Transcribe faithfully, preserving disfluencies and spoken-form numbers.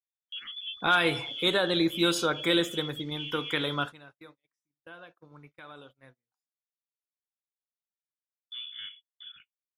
Ay, era delicioso aquel estremecimiento que la imaginación excitada comunicaba a los nervios.